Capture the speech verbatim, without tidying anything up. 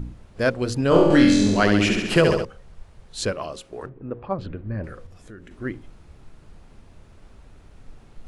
That was no reason why you should kill him, said Osborn in the positive manner of the third degree.